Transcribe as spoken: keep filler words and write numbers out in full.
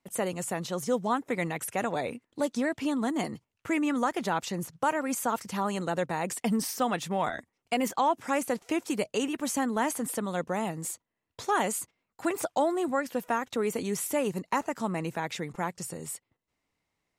Setting essentials you'll want for your next getaway, like European linen, premium luggage options, buttery soft Italian leather bags, and so much more. And is all priced at fifty to eighty percent less than similar brands. Plus, Quince only works with factories that use safe and ethical manufacturing practices.